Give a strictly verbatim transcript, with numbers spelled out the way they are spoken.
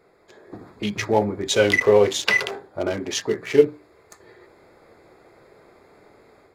each one with its own price and own description.